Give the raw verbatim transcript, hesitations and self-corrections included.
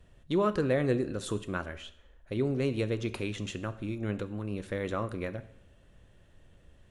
You want to learn a little of such matters. A young lady of education should not be ignorant of money affairs altogether.